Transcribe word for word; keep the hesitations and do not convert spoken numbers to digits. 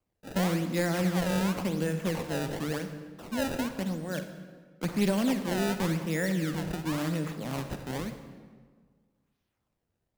Um, you're on your own to live with those here. Nothing's going to work. If you don't agree with him here and you just ignore his laws of force,